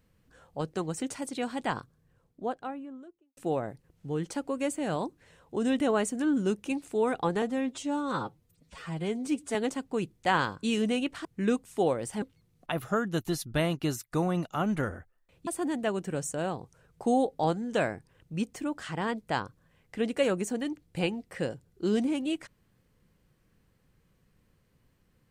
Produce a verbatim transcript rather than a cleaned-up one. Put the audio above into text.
어떤 것을 찾으려 하다. What are you looking for? 뭘 찾고 계세요? 오늘 대화에서는 looking for another job. 다른 직장을 찾고 있다. 이 은행이 파, look for. 사용. I've heard that this bank is going under. 파산한다고 들었어요. go under. 밑으로 가라앉다. 그러니까 여기서는 뱅크, 은행이